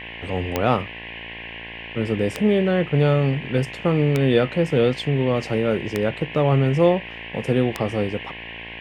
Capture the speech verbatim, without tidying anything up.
온 거야. 그래서 내 생일날 그냥 레스토랑을 예약해서 여자친구가 자기가 이제 예약했다고 하면서 어, 데리고 가서 이제 밥